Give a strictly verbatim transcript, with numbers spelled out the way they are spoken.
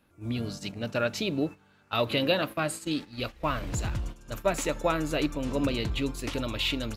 Music. Na taratibu uh, ukiangalia nafasi ya kwanza, nafasi ya kwanza ipo ngoma ya Jux ikiwa na Machina